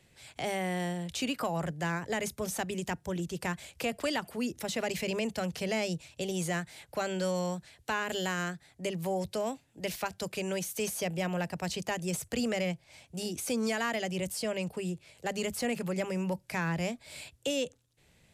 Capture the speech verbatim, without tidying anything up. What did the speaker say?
eh, ci ricorda la responsabilità politica, che è quella a cui faceva riferimento anche lei, Elisa, quando parla del voto, del fatto che noi stessi abbiamo la capacità di esprimere, di segnalare la direzione in cui la direzione che vogliamo imboccare, e